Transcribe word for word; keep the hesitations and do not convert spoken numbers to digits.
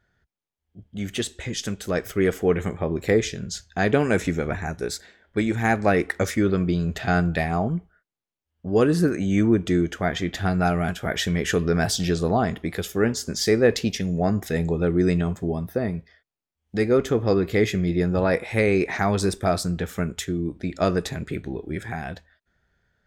you've just pitched them to like three or four different publications. I don't know if you've ever had this, but you've had like a few of them being turned down. What is it that you would do to actually turn that around to actually make sure the message is aligned? Because, for instance, say they're teaching one thing or they're really known for one thing. They go to a publication media and they're like, hey, how is this person different to the other ten people that we've had?